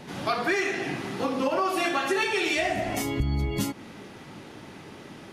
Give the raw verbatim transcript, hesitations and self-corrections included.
और फिर उन दोनों से बचने के लिए